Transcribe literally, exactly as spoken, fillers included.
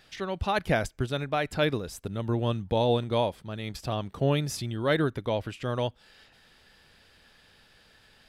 Journal podcast presented by Titleist, the number one ball in golf. My name's Tom Coyne, senior writer at the Golfers Journal.